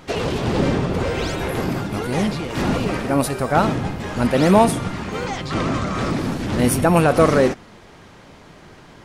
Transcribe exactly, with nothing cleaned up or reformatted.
Ok. Tiramos esto acá. Mantenemos. Necesitamos la torre